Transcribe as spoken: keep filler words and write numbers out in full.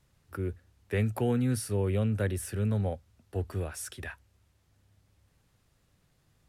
く電光ニュースを読んだりするのも僕は好きだ。